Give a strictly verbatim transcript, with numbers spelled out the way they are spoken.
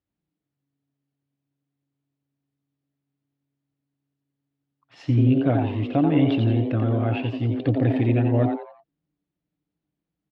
Sim, cara, justamente, né, então eu acho, assim, eu tô preferindo agora